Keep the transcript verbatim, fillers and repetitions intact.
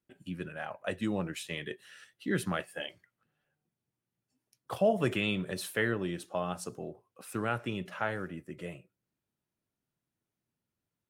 even it out. I do understand it. Here's my thing. Call the game as fairly as possible throughout the entirety of the game.